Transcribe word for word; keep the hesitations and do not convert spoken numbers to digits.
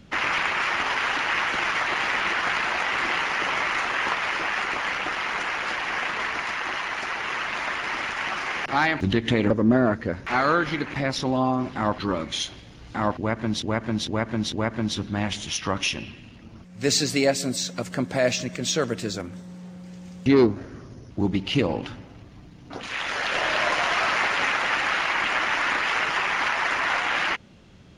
I am the dictator of America. I urge you to pass along our drugs, our weapons, weapons, weapons, weapons of mass destruction. This is the essence of compassionate conservatism. You will be killed.